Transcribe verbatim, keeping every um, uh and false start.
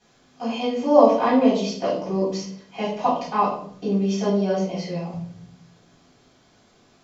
A handful of unregistered groups have popped out in recent years as well